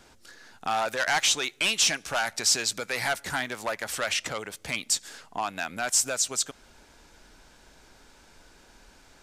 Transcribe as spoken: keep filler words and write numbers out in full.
Uh, they're actually ancient practices, but they have kind of like a fresh coat of paint on them. That's, that's what's going on.